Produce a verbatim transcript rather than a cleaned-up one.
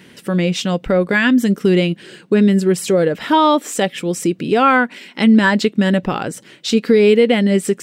Transformational programs, including women's restorative health, sexual C P R, and magic menopause. She created and is